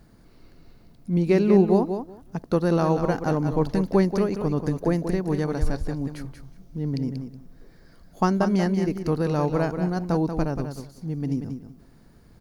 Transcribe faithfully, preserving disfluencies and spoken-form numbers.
Miguel Lugo, actor de la obra A lo mejor te encuentro y cuando te encuentre voy a abrazarte mucho. Bienvenido. Juan Damián, director de la obra Un ataúd para dos. Bienvenido.